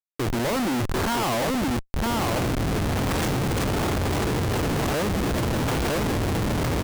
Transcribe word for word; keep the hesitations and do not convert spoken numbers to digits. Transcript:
learning how, how, okay, okay.